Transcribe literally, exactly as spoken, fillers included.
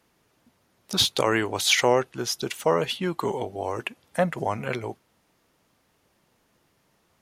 The story was shortlisted for a Hugo Award and won a Loeb.